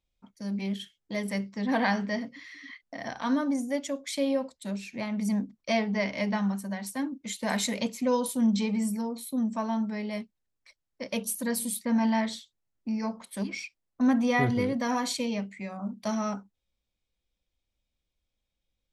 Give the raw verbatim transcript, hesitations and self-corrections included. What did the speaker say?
yaptığı bir lezzettir herhalde. Ee, Ama bizde çok şey yoktur. Yani bizim evde evden bahsedersem işte aşırı etli olsun, cevizli olsun falan böyle e, ekstra süslemeler yoktur. Ama Hı hı. diğerleri daha şey yapıyor. Daha